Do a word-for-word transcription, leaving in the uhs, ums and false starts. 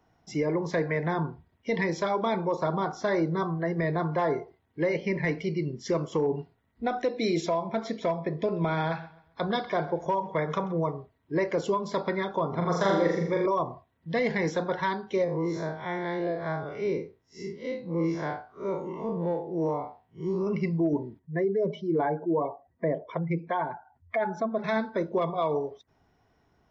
เสียลงใส่แม่น้าเฮ็ดให้ชาวบ้านบ่สามารถใช้น้าในแม่น้าได้และเฮ็ดให้ที่ดินเสื่อมโทรมนับแต่ปีสองพันสิบสองเป็นต้นมาอำนาจการปกครองแขวงขมวนและกระทรวงทรัพยากรธรรมชาติและสิ่งแวดล้อมได้ให้สัมปทานแก่บริษัท ไอ แอล เอ บริษัทเอ่อโมอัวเมืองหินบูนในเนื้อที่หลายกว่า แปดพัน เฮกตาร์การสัมปทานไปกวมเอา